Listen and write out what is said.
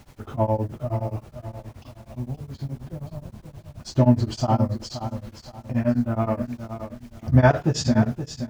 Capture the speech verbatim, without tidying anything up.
They're called uh, uh, what was it? Uh, Stones of Silence. And uh, uh, Matheson, Matheson